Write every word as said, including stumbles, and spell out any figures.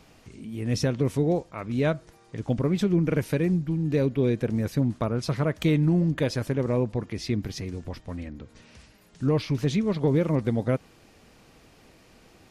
Y en ese alto el fuego había el compromiso de un referéndum de autodeterminación para el Sáhara que nunca se ha celebrado porque siempre se ha ido posponiendo. Los sucesivos gobiernos democráticos